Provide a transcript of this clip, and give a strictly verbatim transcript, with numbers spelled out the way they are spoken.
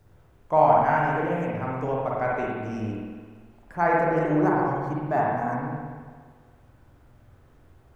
ก่อนหน้านี้ก็ยังเห็นทำตัวปกติดีใครจะไปรู้ล่ะคิดแบบนั้น